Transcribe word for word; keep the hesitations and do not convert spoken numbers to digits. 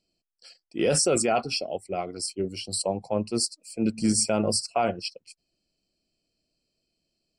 Die erste asiatische Auflage des Eurovision Song Contest findet dieses Jahr in Australien statt.